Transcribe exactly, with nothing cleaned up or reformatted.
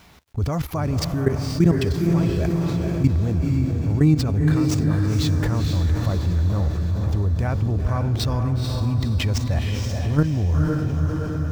With our fighting spirit, we don't just fight battles, we win them. Marines are the constant our nation counts on to fight the unknown. And through adaptable problem solving, we do just that. Learn more.